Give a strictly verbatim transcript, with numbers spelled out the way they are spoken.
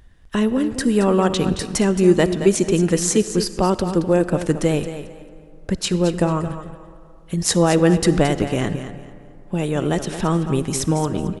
I went to your lodging to tell you that visiting the sick was part of the work of the day, but you were gone, and so I went to bed again, where your letter found me this morning.